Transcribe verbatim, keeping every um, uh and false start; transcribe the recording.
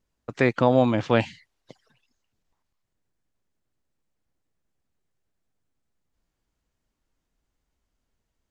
Fíjate cómo me fue.